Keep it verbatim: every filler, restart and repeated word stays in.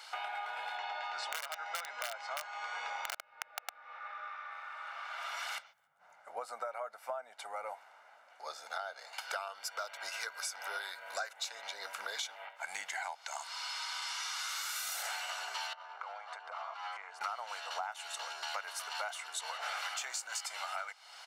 This is what one hundred million buys, huh? It wasn't that hard to find you, Toretto. Wasn't hiding. Dom's about to be hit with some very life-changing information. I need your help, Dom. Going to Dom is not only the last resort, but it's the best resort. I've been chasing this team of highly...